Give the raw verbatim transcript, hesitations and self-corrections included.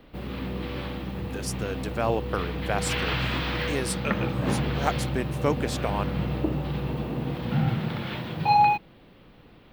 This, the developer investor, is uh, has perhaps been focused on